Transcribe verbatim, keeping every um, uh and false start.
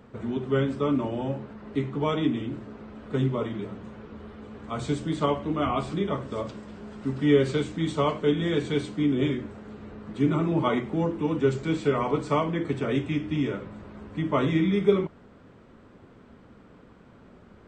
Youth bench ਦਾ ਨਾਂ ਇੱਕ ਵਾਰੀ ਨਹੀਂ ਕਈ ਵਾਰੀ ਲਿਆ। ਐਸਐਸਪੀ ਸਾਹਿਬ ਤੋਂ ਮੈਂ ਆਸ ਨਹੀਂ ਰੱਖਦਾ ਕਿਉਂਕਿ ਐਸਐਸਪੀ ਸਾਹਿਬ ਪਹਿਲੇ ਐਸਐਸਪੀ ਨੇ ਜਿਨ੍ਹਾਂ ਨੂੰ ਹਾਈ ਕੋਰਟ ਤੋਂ ਜਸਟਿਸ ਸ਼ਰਾਵਤ ਸਾਹਿਬ ਨੇ ਖਿਚਾਈ ਕੀਤੀ ਹੈ ਕਿ ਭਾਈ ਇਲੀਗਲ